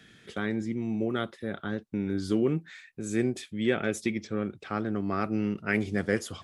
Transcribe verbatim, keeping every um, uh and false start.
kleinen sieben Monate alten Sohn sind wir als digitale Nomaden eigentlich in der Welt zu